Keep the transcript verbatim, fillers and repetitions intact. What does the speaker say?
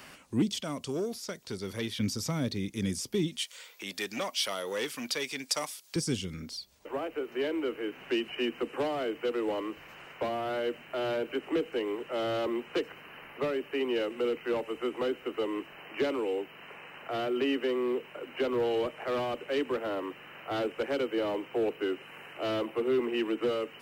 reached out to all sectors of Haitian society in his speech, he did not shy away from taking tough decisions. Right at the end of his speech, he surprised everyone by uh, dismissing um, six very senior military officers, most of them generals, uh, leaving General Herard Abraham as the head of the armed forces, um, for whom he reserved